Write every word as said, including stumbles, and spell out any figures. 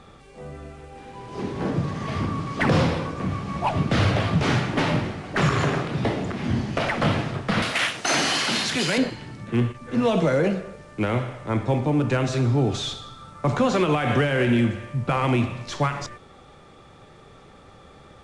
Excuse me? Hmm? You the librarian? No, I'm Pom-Pom the Dancing Horse. Of course I'm a librarian, you balmy twat.